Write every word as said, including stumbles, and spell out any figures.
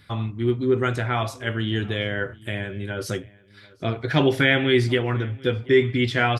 Um, we would we would rent a house every year there, and you know it's like a, a couple families get one of the the big beach houses.